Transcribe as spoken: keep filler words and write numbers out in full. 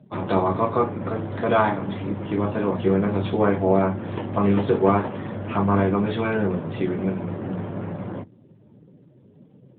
แต่ว่าก็ก็ก็ก็ได้ครับคิดว่าสะดวกคิดว่าน่าจะช่วยเพราะว่าตอนนี้รู้สึกว่าทำอะไรก็ไม่ช่วยเลยเหมือนชีวิตมัน